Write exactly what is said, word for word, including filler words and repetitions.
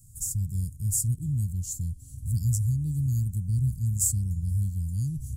صد اسرائیل نوشته و از حمله مرگبار انصارالله یمن